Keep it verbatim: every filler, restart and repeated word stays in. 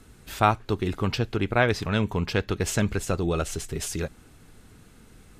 il fatto che il concetto di privacy non è un concetto che è sempre stato uguale a se stessi.